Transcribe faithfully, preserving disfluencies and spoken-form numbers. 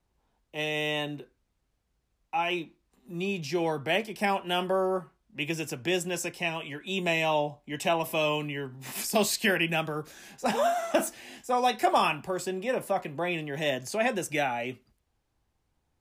and I need your bank account number because it's a business account, your email, your telephone, your social security number. So, so like, come on, person, get a fucking brain in your head. So I had this guy